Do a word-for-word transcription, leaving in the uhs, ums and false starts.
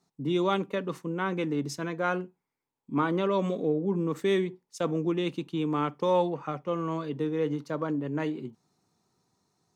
diwan keɗɗo funnange leydi Sénégal ma ñalowma o wuur no feewi sabu nguleyki kima toow ha tolno e degré ji caɓanɗe nayi e